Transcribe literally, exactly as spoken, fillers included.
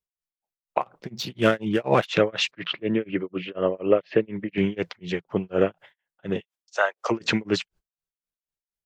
Baktın ki yani yavaş yavaş güçleniyor gibi bu canavarlar. Senin gücün yetmeyecek bunlara. Hani sen kılıç mılıç